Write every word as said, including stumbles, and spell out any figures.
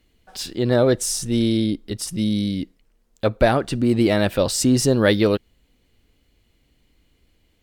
You know, it's the it's the about to be the N F L season, regular